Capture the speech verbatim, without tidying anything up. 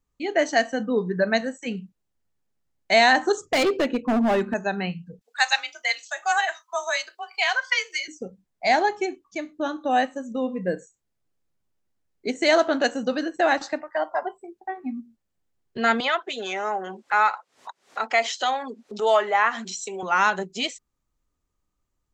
Ia deixar essa dúvida, mas assim, é a suspeita que corrói o casamento. O casamento deles foi corroído porque ela fez isso. Ela que, que plantou essas dúvidas. E se ela plantou essas dúvidas, eu acho que é porque ela estava assim traindo. Na minha opinião, a, a questão do olhar dissimulado,